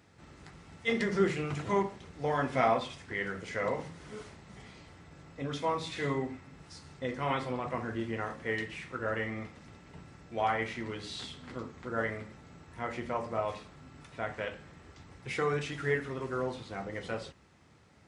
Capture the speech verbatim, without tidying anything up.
In conclusion, to quote Lauren Faust, the creator of the show, in response to a comment someone left on her DeviantArt page regarding why she was, or regarding how she felt about the fact that the show that she created for little girls was now being obsessed